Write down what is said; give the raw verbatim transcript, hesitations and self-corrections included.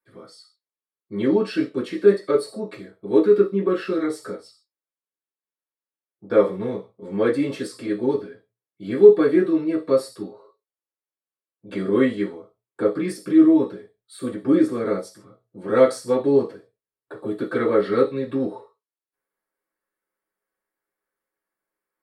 вас. Не лучше почитать от скуки вот этот небольшой рассказ. Давно, в младенческие годы, его поведал мне пастух. Герой его — каприз природы, судьбы злорадства, враг свободы, какой-то кровожадный дух.